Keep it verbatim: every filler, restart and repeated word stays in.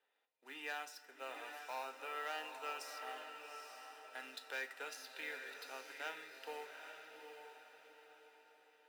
We ask the Father and the Son, and beg the Spirit of them both,